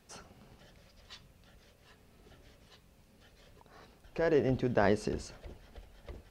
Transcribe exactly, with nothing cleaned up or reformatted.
Cut it into dices.